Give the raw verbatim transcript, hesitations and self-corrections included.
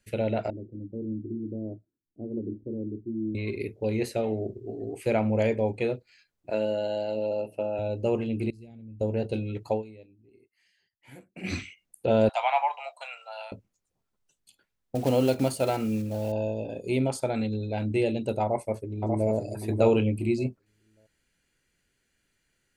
فرقة لا، لكن الدوري الانجليزي ده اغلب الفرق اللي فيه كويسة و- وفرق مرعبة وكده. آه، فالدوري الانجليزي يعني من الدوريات القوية اللي آه، طب انا برضو ممكن ممكن اقول لك مثلا آه، ايه مثلا الاندية اللي انت تعرفها في ال- في الدوري الانجليزي.